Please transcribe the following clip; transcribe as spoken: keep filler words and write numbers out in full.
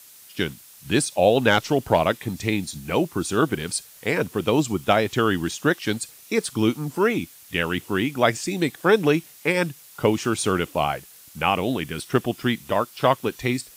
This all-natural product contains no preservatives, and for those with dietary restrictions, it's gluten-free, dairy-free, glycemic-friendly, and kosher certified. Not only does Triple Treat dark chocolate taste